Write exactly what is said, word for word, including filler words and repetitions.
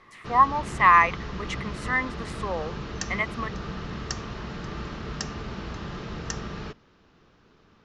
formal side, which concerns the soul and its